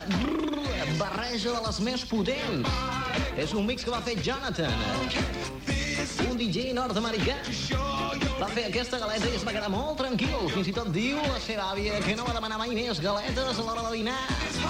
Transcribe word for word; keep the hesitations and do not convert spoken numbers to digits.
Barreja de les més potents. És un mix que va fer Jonathan, un D J nord-americà. Va fer aquesta galeta i es va quedar molt tranquil. Fins i tot diu la seva àvia que no va demanar mai més galetes a l'hora de dinar.